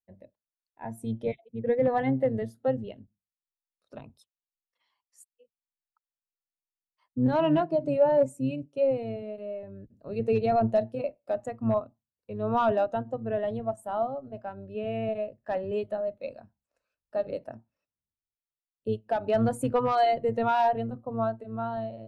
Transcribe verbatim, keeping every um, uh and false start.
Así que yo creo que lo van a entender súper bien. Tranqui. Sí. No, no, no, que te iba a decir que, oye, te quería contar que, ¿cachai? Como, que no hemos hablado tanto, pero el año pasado me cambié caleta de pega, caleta. Y cambiando así como de, de tema de arriendos como a tema de,